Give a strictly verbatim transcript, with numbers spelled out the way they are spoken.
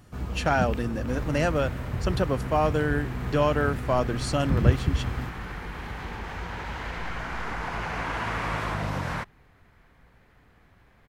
child in them. When they have a some type of father-daughter, father-son relationship.